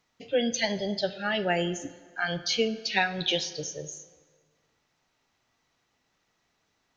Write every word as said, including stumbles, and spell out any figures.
Superintendent of Highways, and two town justices.